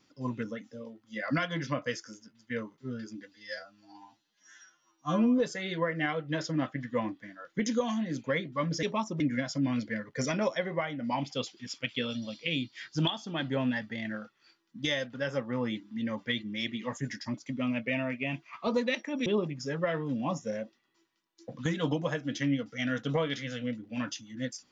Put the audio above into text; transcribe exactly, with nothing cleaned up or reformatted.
a little bit late though. Yeah, I'm not gonna use my face because the video really isn't gonna be that long. I'm gonna say right now, do not summon on Future Gohan's banner. Future Gohan is great, but I'm gonna say possibly do not summon on his banner because I know everybody in the mom still is speculating like, hey, Zamasu might be on that banner. Yeah, but that's a really, you know, big maybe. Or Future Trunks could be on that banner again. I was like, that could be really because everybody really wants that. Because, you know, Global has been changing up banners. They're probably going to change like maybe one or two units.